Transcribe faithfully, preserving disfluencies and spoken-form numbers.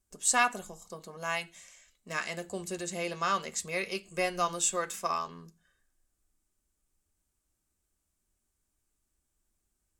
op zaterdagochtend online. Nou, en dan komt er dus helemaal niks meer. Ik ben dan een soort van...